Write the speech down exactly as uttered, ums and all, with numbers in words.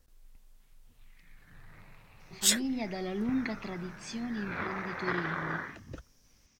La famiglia dalla lunga tradizione imprenditoriale.